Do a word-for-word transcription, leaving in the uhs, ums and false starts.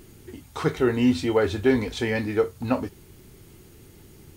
quicker and easier ways of doing it, so you ended up not with